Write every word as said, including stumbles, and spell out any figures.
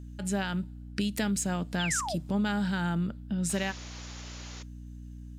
pýtam sa otázky, pomáham zrealizovať